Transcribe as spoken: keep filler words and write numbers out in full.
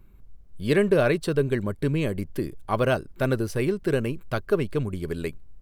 இரண்டு அரைசதங்கள் மட்டுமே அடித்து அவரால் தனது செயல்திறனை தக்கவைக்க முடியவில்லை.